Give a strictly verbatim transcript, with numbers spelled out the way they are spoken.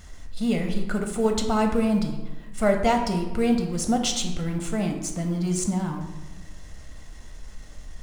Here he could afford to buy brandy, for at that date brandy was much cheaper in France than it is now.